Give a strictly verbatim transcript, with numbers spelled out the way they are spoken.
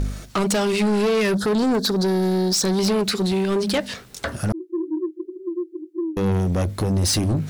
interviewer Pauline autour de sa vision autour du handicap. Alors, euh, bah, connaissez-vous ?